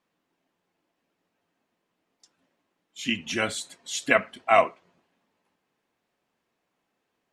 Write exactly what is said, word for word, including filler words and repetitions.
She just stepped out.